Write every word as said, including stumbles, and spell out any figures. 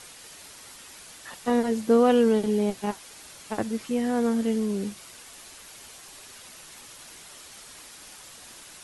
خمس دول من اللي يعدي فيها نهر النيل.